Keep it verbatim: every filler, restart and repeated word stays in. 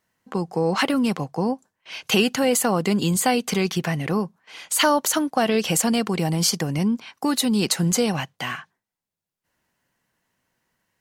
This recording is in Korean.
보고 활용해보고 데이터에서 얻은 인사이트를 기반으로 사업 성과를 개선해보려는 시도는 꾸준히 존재해왔다.